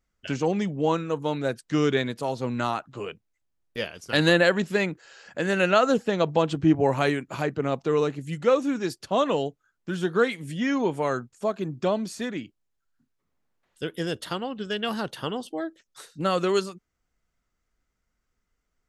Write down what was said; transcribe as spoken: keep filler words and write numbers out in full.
There's only one of them that's good, and it's also not good. Yeah, it's not and good. then everything, and then another thing, a bunch of people are hy- hyping up. They were like, if you go through this tunnel, there's a great view of our fucking dumb city. They're in the tunnel? Do they know how tunnels work? No, there was. A-